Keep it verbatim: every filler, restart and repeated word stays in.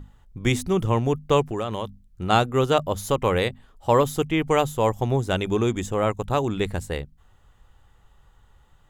বিষ্ণুধৰ্মোত্তৰ পুৰাণত নাগ ৰজা অশ্বতৰে সৰস্বতীৰ পৰা স্বৰসমূহ জানিবলৈ বিচৰাৰ কথা উল্লেখ আছে।